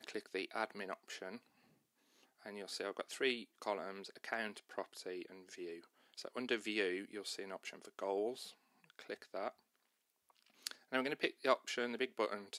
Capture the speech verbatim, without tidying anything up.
click the admin option, and you'll see I've got three columns: account, property and view. So under view you'll see an option for goals. Click that. Now I'm going to pick the option, the big button, to